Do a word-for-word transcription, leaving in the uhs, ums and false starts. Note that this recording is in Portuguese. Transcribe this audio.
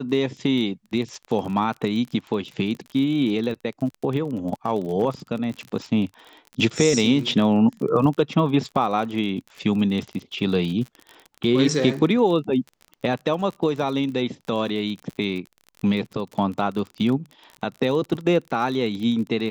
desse, desse formato aí que foi feito, que ele até concorreu ao Oscar, né? Tipo assim, diferente, Sim. né? Eu, eu nunca tinha ouvido falar de filme nesse estilo aí. Fiquei, fiquei é. curioso aí. É até uma coisa além da história aí que você começou a contar do filme, até outro detalhe aí